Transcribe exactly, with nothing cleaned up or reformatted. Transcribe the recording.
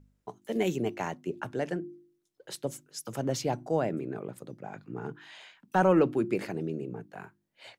δεν έγινε κάτι, απλά ήταν στο, στο φαντασιακό έμεινε όλο αυτό το πράγμα, παρόλο που υπήρχαν μηνύματα.